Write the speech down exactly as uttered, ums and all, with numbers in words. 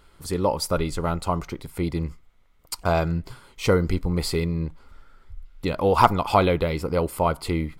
obviously a lot of studies around time-restricted feeding um, showing people missing, you know, or having like high-low days, like the old five two